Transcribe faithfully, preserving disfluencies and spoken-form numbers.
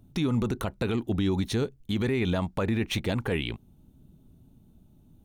ഇരുപത്തിയൊൻപത് കട്ടകൾ ഉപയോഗിച്ച് ഇവരെയെല്ലാം പരിരക്ഷിക്കാൻ കഴിയും.